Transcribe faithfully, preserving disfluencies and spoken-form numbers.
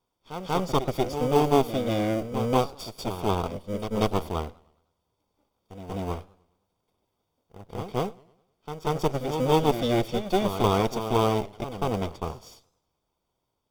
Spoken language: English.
Hands up if it's normal for you not to fly, you've never flown. Anyway. Okay? Hands up if it's normal for you if you do fly to fly economy class.